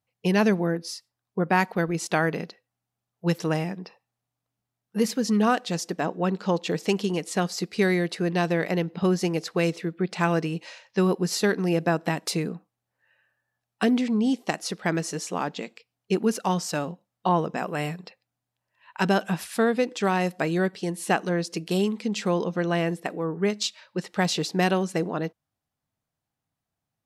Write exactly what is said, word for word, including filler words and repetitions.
In other words, we're back where we started, with land. This was not just about one culture thinking itself superior to another and imposing its way through brutality, though it was certainly about that too. Underneath that supremacist logic, it was also all about land. About a fervent drive by European settlers to gain control over lands that were rich with precious metals they wanted